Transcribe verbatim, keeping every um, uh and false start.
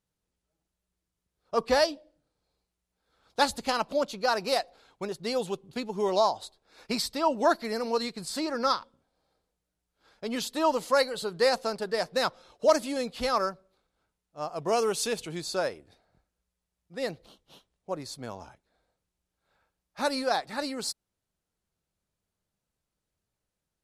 Okay? That's the kind of point you got to get when it deals with people who are lost. He's still working in them whether you can see it or not. And you're still the fragrance of death unto death. Now, what if you encounter uh, a brother or sister who's saved? Then, what do you smell like? How do you act? How do you respond?